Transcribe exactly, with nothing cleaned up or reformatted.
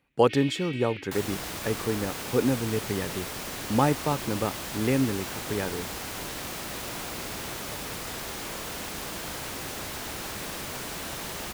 Potential ꯌꯥꯎꯗ꯭ꯔꯒꯗꯤ ꯑꯩꯈꯣꯏꯅ ꯍꯣꯠꯅꯕ ꯂꯦꯞꯄ ꯌꯥꯗꯦ꯫ ꯃꯥꯏ ꯄꯥꯛꯅꯕ ꯂꯦꯝꯅ ꯂꯩꯊꯣꯛꯄ ꯌꯥꯔꯣꯏ꯫